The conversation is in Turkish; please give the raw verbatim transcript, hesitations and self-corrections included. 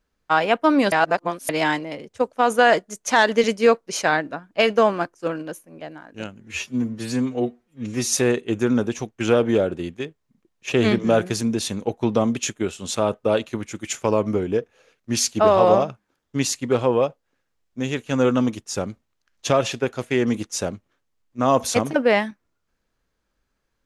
Aa, yapamıyorsun ya da konser yani. Çok fazla çeldirici yok dışarıda. Evde olmak zorundasın genelde. Yani şimdi bizim o lise Edirne'de çok güzel bir yerdeydi. Hı Şehrin hı. merkezindesin. Okuldan bir çıkıyorsun. Saat daha iki buçuk üç falan böyle. Mis gibi Oo. hava. Mis gibi hava. Nehir kenarına mı gitsem? Çarşıda kafeye mi gitsem? Ne E yapsam? tabii.